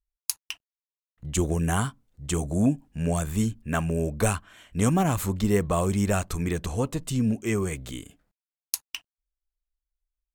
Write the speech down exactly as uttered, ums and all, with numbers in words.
Njuguna, Njogu, Mwathi na Mũnga nĩo marabungire mbao iria iratũmire tũhote timu ĩyo ĩngĩ.